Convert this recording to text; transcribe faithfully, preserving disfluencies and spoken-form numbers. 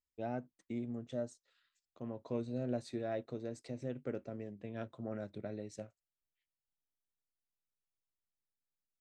ciudad y muchas como cosas en la ciudad y cosas que hacer, pero también tenga como naturaleza.